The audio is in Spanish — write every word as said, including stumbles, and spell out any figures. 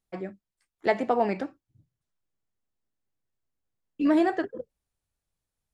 La tipa vomitó. Imagínate tú.